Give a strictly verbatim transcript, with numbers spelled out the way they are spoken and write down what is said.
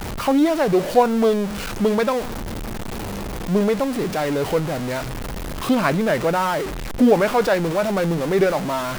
เขาเหี้ยใส่ทุกคนมึงมึงไม่ต้องมึงไม่ต้องเสียใจเลยคนแบบเนี้ยคือหาที่ไหนก็ได้กูไม่เข้าใจมึงว่าทำไมมึงไม่เดินออกมา